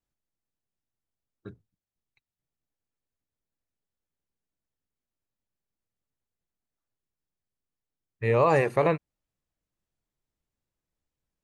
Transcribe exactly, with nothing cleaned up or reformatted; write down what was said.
هي اه هي فعلا.